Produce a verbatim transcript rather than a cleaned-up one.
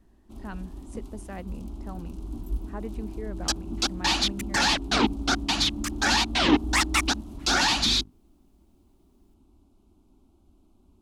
Come, sit beside me. Tell me, how did you hear about me and my coming here?